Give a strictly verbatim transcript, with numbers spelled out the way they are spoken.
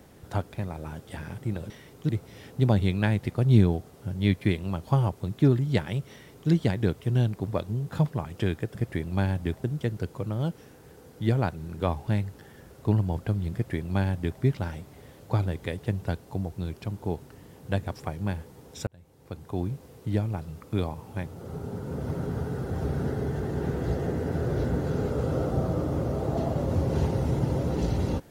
thật hay là là giả đi nữa. Nhưng mà hiện nay thì có nhiều nhiều chuyện mà khoa học vẫn chưa lý giải lý giải được, cho nên cũng vẫn không loại trừ cái cái chuyện ma được tính chân thực của nó. Gió lạnh gò hoang cũng là một trong những cái chuyện ma được viết lại qua lời kể chân thật của một người trong cuộc đã gặp phải ma. Sau đây phần cuối Gió lạnh gò hoang.